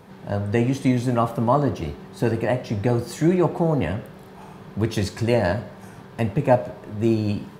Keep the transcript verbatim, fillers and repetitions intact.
Um, they used to use it in ophthalmology, so they could actually go through your cornea, which is clear, and pick up the